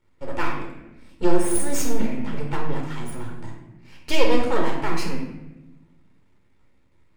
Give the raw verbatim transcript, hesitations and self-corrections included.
有个道理，有私心的人他是当不了太子王的。这也跟后来大圣